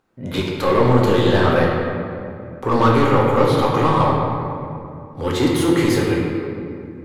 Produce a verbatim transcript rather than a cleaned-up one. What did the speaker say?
जिखतलो म्हूण थरयिल्लें हांवें, पूण मागीर रोखडोच थकलों हांव. म्हजीच चूक ही सगळी.